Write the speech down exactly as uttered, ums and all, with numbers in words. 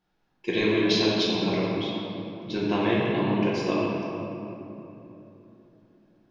Creui les seves macarrons, juntament amb un restaurat.